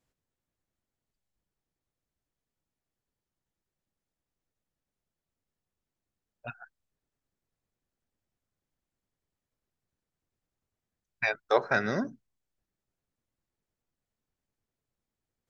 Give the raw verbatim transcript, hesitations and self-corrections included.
Se antoja, ¿no?